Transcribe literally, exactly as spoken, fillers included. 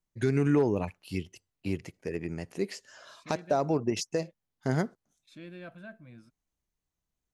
Gönüllü olarak girdik girdikleri bir Matrix. Şeyde Hatta burada işte hı hı. şeyde yapacak mıyız?